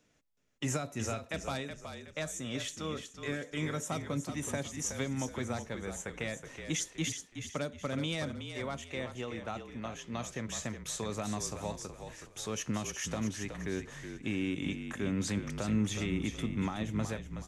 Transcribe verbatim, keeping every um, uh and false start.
Exato, exato. Epá, epá, é assim, isto, isto é, é engraçado quando tu disseste isso, veio-me uma coisa à cabeça, que é, isto, isto, isto para, para mim, é, eu acho que é a realidade que nós, nós temos sempre pessoas à nossa volta, pessoas que nós gostamos e que, e, e que nos importamos e, e tudo mais, mas é,